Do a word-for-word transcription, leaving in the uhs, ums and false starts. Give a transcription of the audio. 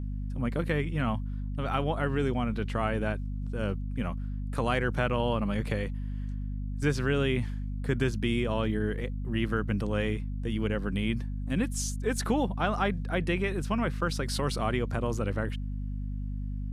So I'm like, okay, you know, I, w- I really wanted to try that, uh, you know, collider pedal. And I'm like, okay, is this really, could this be all your reverb and delay that you would ever need? And it's it's cool. I, I, I dig it. It's one of my first like source audio pedals that I've actually